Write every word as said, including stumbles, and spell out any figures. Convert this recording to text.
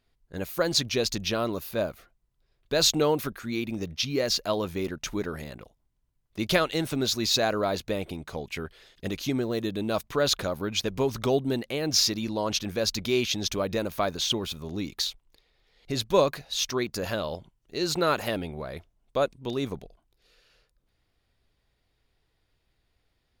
And a friend suggested John Lefebvre, best known for creating the G S Elevator Twitter handle. The account infamously satirized banking culture and accumulated enough press coverage that both Goldman and Citi launched investigations to identify the source of the leaks. His book, Straight to Hell, is not Hemingway, but believable.